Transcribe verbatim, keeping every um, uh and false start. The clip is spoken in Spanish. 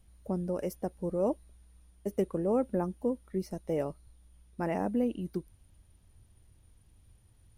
Cuando está puro, es de color blanco grisáceo, maleable y dúctil.